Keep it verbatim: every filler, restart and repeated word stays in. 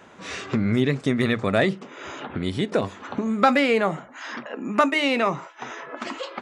Miren quién viene por ahí. Mi hijito. Bambino. Bambino.